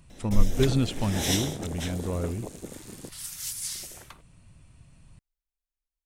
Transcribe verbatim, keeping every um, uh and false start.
From a business point of view, I began Royal